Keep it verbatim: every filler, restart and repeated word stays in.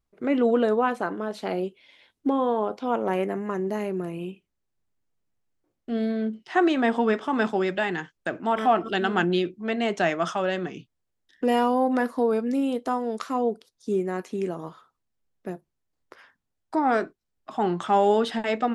ไม่รู้เลยว่าสามารถใช้หม้อทอดไร้น้ำมันได้ไหมอืมถ้ามีไมโครเวฟเข้าไมโครเวฟได้นะแต่หม้อทอดไร้น้ำมันนี้ไม่แน่ใจว่าเข้าได้ไหมแล้วไมโครเวฟนี่ต้องเข้ากี่นาทีเหรอแบบก็ของเขาใช้ประ